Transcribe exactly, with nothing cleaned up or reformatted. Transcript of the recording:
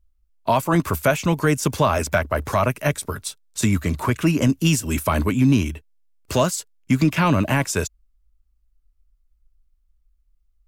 Offering professional-grade supplies backed by product experts so you can quickly and easily find what you need. Plus, you can count on access